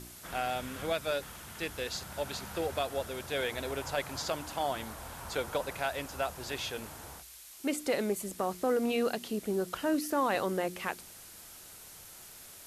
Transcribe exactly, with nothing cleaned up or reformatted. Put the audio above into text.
Um, whoever did this obviously thought about what they were doing, and it would have taken some time to have got the cat into that position. Mister and Missus Bartholomew are keeping a close eye on their cat.